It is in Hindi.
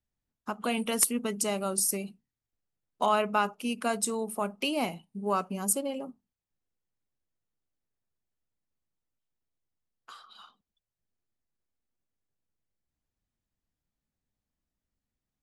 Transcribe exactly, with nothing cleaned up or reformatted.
आपका इंटरेस्ट भी बच जाएगा उससे। और बाकी का जो फोर्टी है वो आप यहाँ से ले लो।